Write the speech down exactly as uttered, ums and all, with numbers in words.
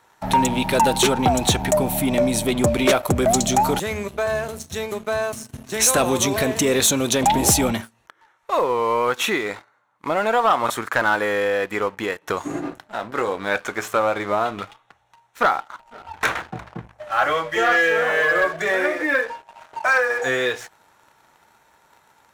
Tu nevica da giorni, non c'è più confine. Mi sveglio ubriaco, bevo giù in cortile. Stavo giù in cantiere, sono già in pensione. Oh, C, ma non eravamo sul canale di Robbietto? Ah bro, mi ha detto che stava arrivando. Fra. Ah Robbietto, Robbietto. Eh.